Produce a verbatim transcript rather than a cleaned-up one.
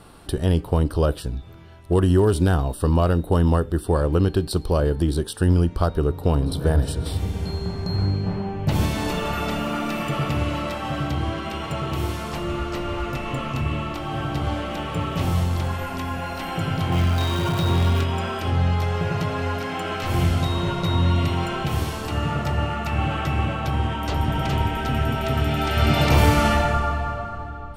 to any coin collection. Order yours now from Modern Coin Mart before our limited supply of these extremely popular coins vanishes.